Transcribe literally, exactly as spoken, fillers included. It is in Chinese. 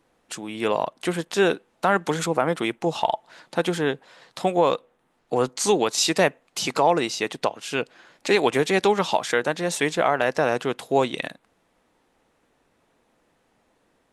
主义了。就是这当然不是说完美主义不好，它就是通过我的自我期待提高了一些，就导致这些，我觉得这些都是好事儿，但这些随之而来带来就是拖延。